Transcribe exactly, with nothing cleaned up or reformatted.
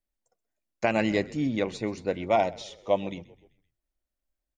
Tant el llatí i els seus derivats com l'italià